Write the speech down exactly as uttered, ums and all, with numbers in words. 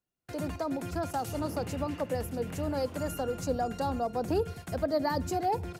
अतिरिक्त मुख्य शासन सचिव प्रेसमिट जून एक सरुछि लॉकडाउन अवधि एपटे राज्य में